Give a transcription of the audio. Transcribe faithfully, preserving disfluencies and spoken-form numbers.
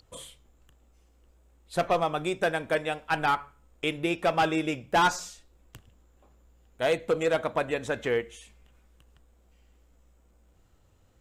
sa pamamagitan ng kanyang anak, hindi ka maliligtas. Kahit tumira ka pa diyan sa church,